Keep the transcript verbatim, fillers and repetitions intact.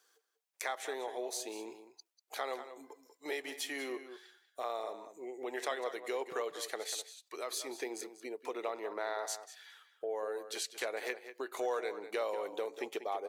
capturing a whole scene, kind of maybe to, um, when you're talking about the GoPro, just kind of, I've seen things, you know, put it on your mask, or just kind of hit record and go and don't think about it.